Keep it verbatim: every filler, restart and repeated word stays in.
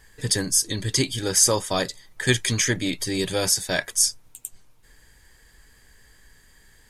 Inhibitants, in particular sulfite, could contribute to the adverse effects.